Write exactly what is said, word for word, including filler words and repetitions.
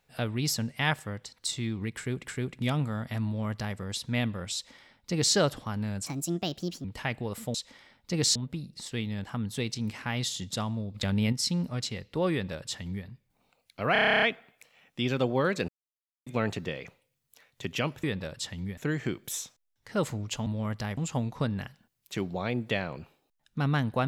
a recent effort to recruit, recruit younger and more diverse members. 这个社团呢曾经被批评太过的封这个封闭，所以呢他们最近开始招募比较年轻而且多元的成员。All right, these are the words and we've learned today. To jump 的成员 through hoops. 克服重more 重重困难 To wind down. 慢慢关